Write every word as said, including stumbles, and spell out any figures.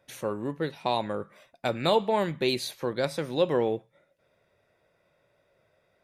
for Rupert Palmer, a Melbourne-based progressive Liberal.